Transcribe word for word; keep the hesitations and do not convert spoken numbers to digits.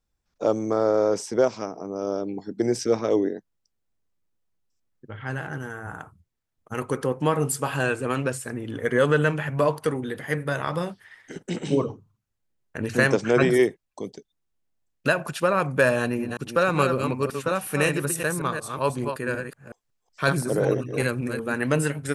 اما السباحه انا محبين السباحه قوي يعني. سباحة؟ لا انا انا كنت بتمرن سباحة زمان، بس يعني الرياضة اللي انا بحبها اكتر واللي بحب العبها كورة. يعني انت فاهم في نادي حجز. ايه كنت؟ لا ما كنتش بلعب، يعني ما كنتش بلعب ما ما كنتش بلعب في نادي، بس فاهم مع اصحابي وكده. حجز فاضي كده بن- يعني بنزل حجوزات